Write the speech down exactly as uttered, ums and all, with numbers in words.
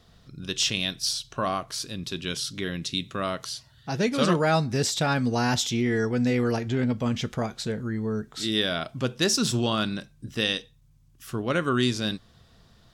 the chance procs into just guaranteed procs. I think it was so around this time last year when they were like doing a bunch of proc set reworks. Yeah, but this is one that, for whatever reason,